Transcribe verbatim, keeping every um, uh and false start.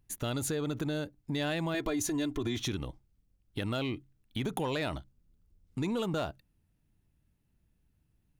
അടിസ്ഥാന സേവനത്തിന് ന്യായമായ പൈസ ഞാൻ പ്രതീക്ഷിച്ചിരുന്നു. എന്നാൽ ഇത് കൊള്ളയാണ്. നിങ്ങളെന്താ